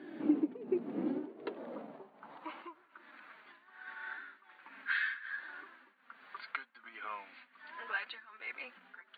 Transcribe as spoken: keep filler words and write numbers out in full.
It's good to be home. I'm glad you're home, baby.